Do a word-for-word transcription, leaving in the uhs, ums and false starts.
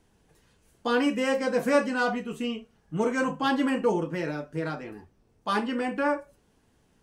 पानी दे के तो फिर जनाब जी तुसी मुर्गे नूं पाँच मिनट होर फेरा फेरा देना, पाँच मिनट